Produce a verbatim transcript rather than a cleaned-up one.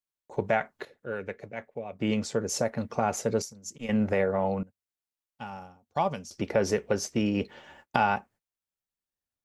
Quebec or the Quebecois being sort of second-class citizens in their own uh, province, because it was the uh,